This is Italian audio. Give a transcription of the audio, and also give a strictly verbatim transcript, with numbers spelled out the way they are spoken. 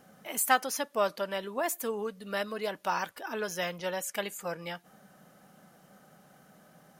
È stato sepolto nel Westwood Memorial Park a Los Angeles, California.